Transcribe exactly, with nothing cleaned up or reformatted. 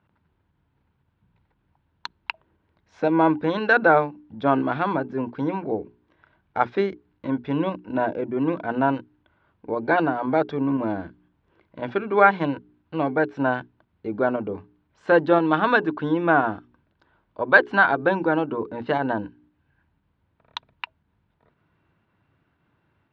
Samanpanyin dadaw John Mahama dzi nkunyim wɔ afe mpenu na eduonu anan wɔ Ghana ambato no mu a mfe dodow ahen na ɔbɛtsena egua no do. Sɛ John Mahama dzi kunyim a ɔbɛtsena abangua no do mfe anan.